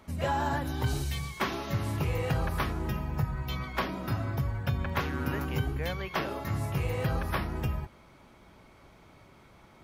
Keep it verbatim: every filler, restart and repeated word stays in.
God. Skills. Look at girly go.